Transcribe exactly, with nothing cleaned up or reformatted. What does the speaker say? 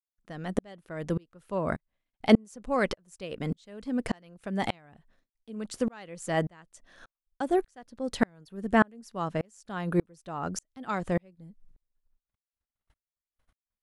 them at the Bedford the week before, and in support of the statement showed him a cutting from the Era, in which the writer said that other acceptable terms were the Bounding Suaves, Steingruber's dogs, and Arthur Hignett.